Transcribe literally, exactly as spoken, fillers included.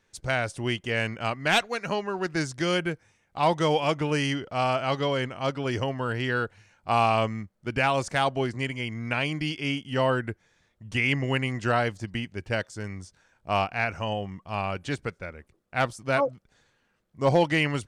this past weekend. Uh, Matt went homer with his good. I'll go ugly. Uh, I'll go an ugly homer here. Um, the Dallas Cowboys needing a ninety-eight yard game-winning drive to beat the Texans uh, at home. Uh, just pathetic. Absolutely. That oh. The whole game was